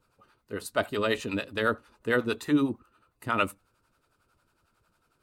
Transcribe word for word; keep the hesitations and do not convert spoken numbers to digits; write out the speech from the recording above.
There's speculation that they're they're the two kind of